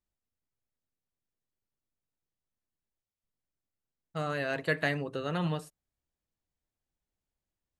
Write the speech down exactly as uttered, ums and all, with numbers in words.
हाँ यार, क्या टाइम होता था ना, मस्त।